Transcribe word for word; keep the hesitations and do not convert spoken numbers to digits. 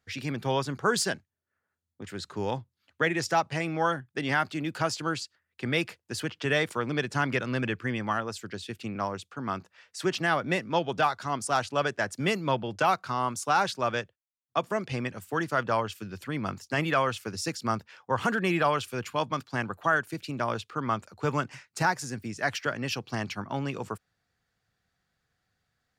She came and told us in person, which was cool. Ready to stop paying more than you have to? New customers can make the switch today. For a limited time, get unlimited premium wireless for just fifteen dollars per month. Switch now at mintmobile.com slash love it. That's mintmobile.com slash love it. Upfront payment of forty-five dollars for the three months, ninety dollars for the six month, or one hundred eighty dollars for the twelve-month plan. Required fifteen dollars per month equivalent. Taxes and fees extra. Initial plan term only. Over